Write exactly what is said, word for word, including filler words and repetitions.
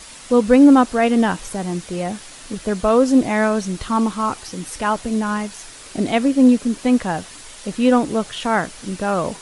"We'll bring them up right enough," said Anthea, "with their bows and arrows and tomahawks and scalping knives and everything you can think of, if you don't look sharp and go."